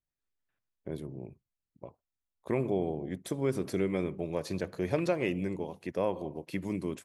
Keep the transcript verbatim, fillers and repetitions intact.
그래가지고 막 그런 거 유튜브에서 들으면 뭔가 진짜 그 현장에 있는 것 같기도 하고 뭐 기분도